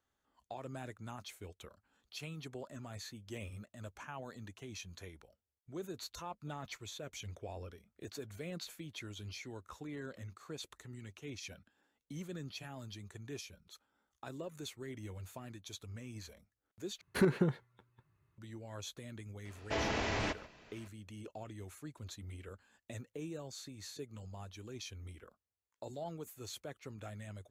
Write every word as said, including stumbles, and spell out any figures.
automatic notch filter, changeable M I C gain, and a power indication table. With its top-notch reception quality, its advanced features ensure clear and crisp communication, even in challenging conditions. I love this radio and find it just amazing. This W R standing wave ratio meter, A V D audio frequency meter, and A L C signal modulation meter, along with the Spectrum Dynamic